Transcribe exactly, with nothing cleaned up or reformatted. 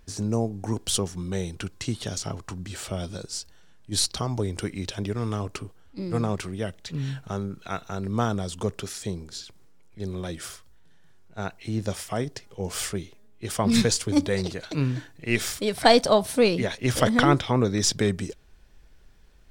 There's no groups of men to teach us how to be fathers. You stumble into it and you don't know how to, mm. you don't know how to react. Mm. And uh, and man has got two things in life: uh, either fight or free. If I'm faced with danger, mm. if you fight or free, yeah. If mm-hmm. I can't handle this baby,